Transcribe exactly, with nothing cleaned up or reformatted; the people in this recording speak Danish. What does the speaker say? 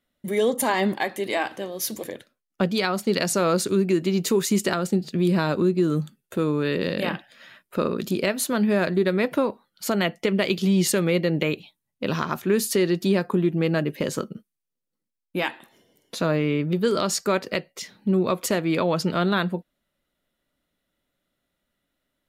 real-time-agtigt, ja, det har været super fedt. Og de afsnit er så også udgivet, det er de to sidste afsnit, vi har udgivet på, øh, ja. på de apps, man hører lytter med på, sådan at dem, der ikke lige så med den dag, eller har haft lyst til det, de har kunnet lytte med, når det passede den. Ja. Så øh, vi ved også godt, at nu optager vi over sådan en online program.